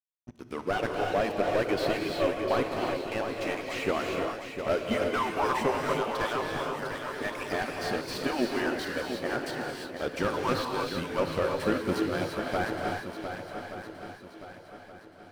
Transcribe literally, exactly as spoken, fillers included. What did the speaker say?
The radical life and legacy of Michael and James Sharp. Uh, you know Marshall from town. Many hats and still wears many hats. A journalist, he knows our truth as a matter of fact.